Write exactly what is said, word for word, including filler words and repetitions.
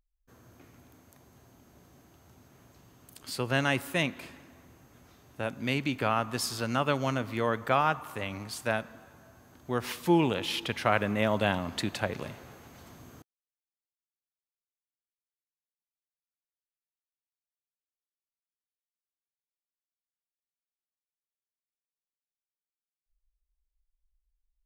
So then I think that maybe, God, this is another one of your God things that we're foolish to try to nail down too tightly.